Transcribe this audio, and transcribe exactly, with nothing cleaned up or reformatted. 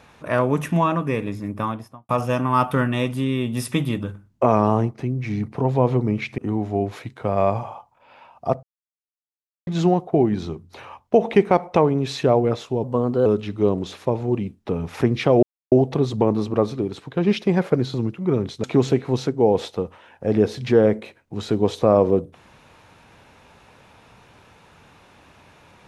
É o último ano deles, então eles estão fazendo uma turnê de despedida. Ah, entendi. Provavelmente eu vou ficar. Até me diz uma coisa. Por que Capital Inicial é a sua banda, digamos, favorita, frente a ou- outras bandas brasileiras? Porque a gente tem referências muito grandes, né? Que eu sei que você gosta. L S Jack, você gostava.